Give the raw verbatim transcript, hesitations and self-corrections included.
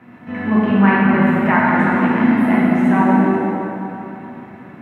looking like with doctor's appointments. And so